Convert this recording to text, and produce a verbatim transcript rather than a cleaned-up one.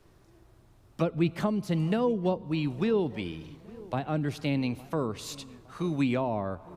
But we come to know what we will be by understanding first who we are